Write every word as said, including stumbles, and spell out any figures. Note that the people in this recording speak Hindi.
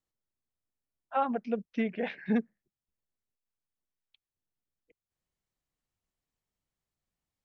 हाँ मतलब ठीक है।